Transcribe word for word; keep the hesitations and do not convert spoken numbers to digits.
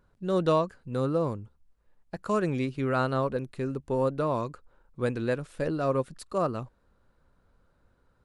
No dog, no loan. Accordingly, he ran out and killed the poor dog when the letter fell out of its collar.